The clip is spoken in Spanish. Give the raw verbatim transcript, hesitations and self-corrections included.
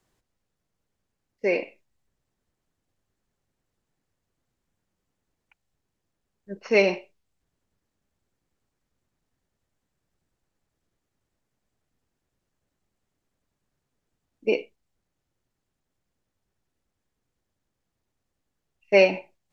Sí, sí, di- sí.